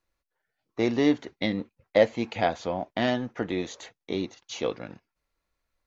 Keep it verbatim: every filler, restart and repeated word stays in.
They lived in Ethey Castle and produced eight children.